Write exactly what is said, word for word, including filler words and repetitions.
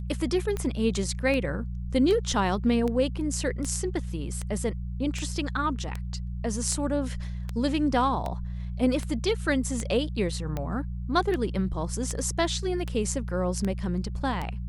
If the difference in age is greater, the new child may awaken certain sympathies as an interesting object, as a sort of living doll. And if the difference is eight years or more, motherly impulses, especially in the case of girls, may come into play.